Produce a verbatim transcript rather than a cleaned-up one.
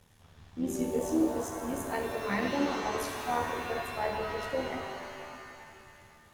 Wie Sie wissen, ist dies eine gemeinsame Aussprache über zwei Berichte in etwa.